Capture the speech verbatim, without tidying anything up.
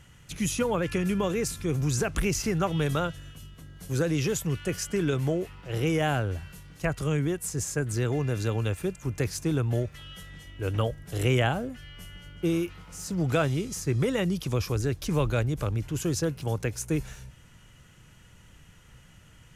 Discussion avec un humoriste que vous appréciez énormément. Vous allez juste nous texter le mot « Réal ». quatre un huit, six sept zéro, neuf zéro neuf huit. Vous textez le mot, le nom « Réal ». Et si vous gagnez, c'est Mélanie qui va choisir qui va gagner parmi tous ceux et celles qui vont texter